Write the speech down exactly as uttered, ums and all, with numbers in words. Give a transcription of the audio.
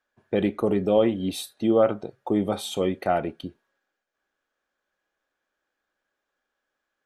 Per i corridoi gli steward coi vassoi carichi.